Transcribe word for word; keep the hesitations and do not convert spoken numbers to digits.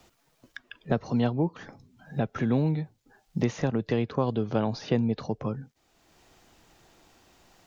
La première boucle, la plus longue, dessert le territoire de Valenciennes Métropole.